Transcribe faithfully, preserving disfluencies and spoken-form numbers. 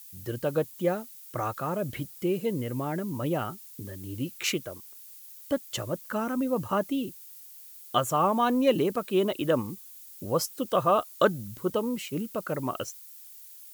द्रुतगत्या प्राकारभित्तेः निर्माणं मया न निरीक्षितम्, तत् चमत्कारमिव भाति! असामान्यलेपकेन इदं वस्तुतः अद्भुतं शिल्पकर्म अस्ति।